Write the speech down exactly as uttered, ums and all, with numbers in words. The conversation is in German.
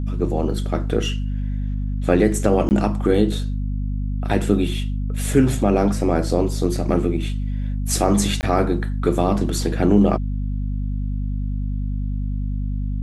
geworden ist praktisch. Weil jetzt dauert ein Upgrade halt wirklich fünfmal langsamer als sonst. Sonst hat man wirklich zwanzig Tage gewartet, bis eine Kanone